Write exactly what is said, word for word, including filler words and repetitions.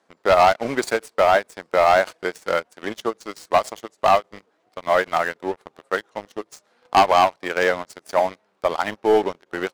umgesetzt bereits im Bereich des äh, Zivilschutzes, Wasserschutzbauten, der neuen Agentur für Bevölkerungsschutz, aber auch die Reorganisation der Leinburg und die